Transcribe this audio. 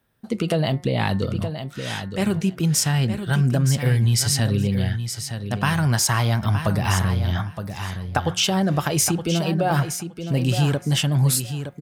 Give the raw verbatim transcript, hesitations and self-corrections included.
Typical na empleyado, Typical no? na empleyado. Pero deep inside, Pero ramdam deep inside, ni Ernie sa sarili niya Ernie sa sarili na parang nasayang ang pag-aaral niya. Takot siya na baka isipin ng iba. Naghihirap na siya ng husto.